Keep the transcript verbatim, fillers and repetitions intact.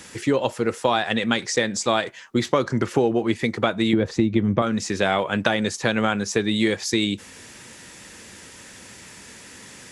if you're offered a fight and it makes sense, like we've spoken before, what we think about the U F C giving bonuses out, and Dana's turned around and said the U F C